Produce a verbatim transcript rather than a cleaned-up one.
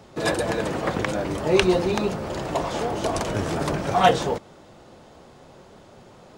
هي دي مخصوصة.